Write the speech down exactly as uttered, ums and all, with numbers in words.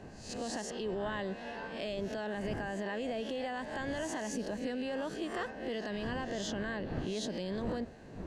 cosas igual en todas las décadas de la vida, hay que ir adaptándolas a la situación biológica, pero también a la personal, y eso teniendo en cuenta